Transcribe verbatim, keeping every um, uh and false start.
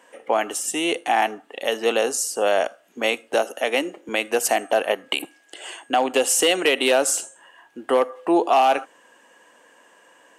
point C and as well as uh, make the again make the center at D. Now with the same radius, draw two arcs